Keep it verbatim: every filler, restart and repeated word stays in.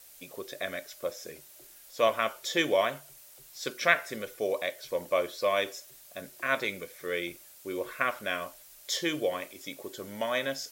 equal to mx plus c. So I'll have two y, subtracting the four x from both sides and adding the three, we will have now two y is equal to minus